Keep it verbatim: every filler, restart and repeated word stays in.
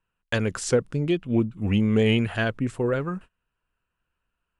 and accepting it would remain happy forever?